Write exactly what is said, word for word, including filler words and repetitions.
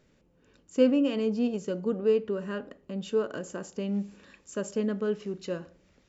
saving energy is a good way to help ensure a sustain sustainable future